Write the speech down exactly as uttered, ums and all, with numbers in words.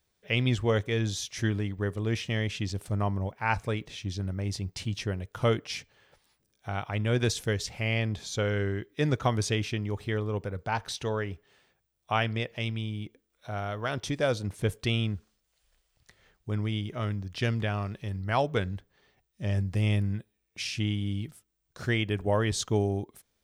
Amy's work is truly revolutionary. She's a phenomenal athlete. She's an amazing teacher and a coach. Uh, I know this firsthand. So in the conversation, you'll hear a little bit of backstory. I met Amy uh, around two thousand fifteen when we owned the gym down in Melbourne. And then she created Warrior School